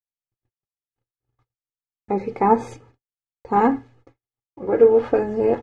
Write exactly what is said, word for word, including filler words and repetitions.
Vai ficar assim, tá? Agora eu vou fazer